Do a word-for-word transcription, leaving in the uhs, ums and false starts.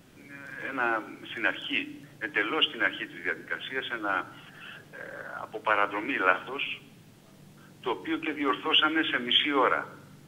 ένα, στην αρχή, εντελώς στην αρχή της διαδικασίας, ένα ε, από παραδρομή λάθος, το οποίο και διορθώσανε σε μισή ώρα.